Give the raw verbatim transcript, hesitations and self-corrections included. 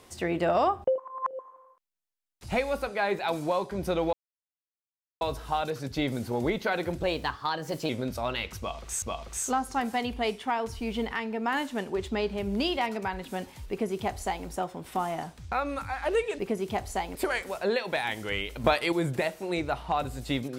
mystery door. Hey, what's up guys, and welcome to the world's hardest achievements, where we try to complete the hardest achievements on Xbox. Xbox. Last time Benny played Trials Fusion Anger Management, which made him need anger management because he kept setting himself on fire. Um, I think it... Because he kept saying... Sorry, well, a little bit angry, but it was definitely the hardest achievement